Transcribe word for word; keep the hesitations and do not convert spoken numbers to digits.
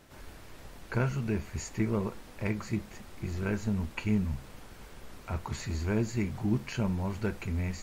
Kažu da je festival Exit izvezen u Kinu. Ako se izveze i Guča, možda Kinezi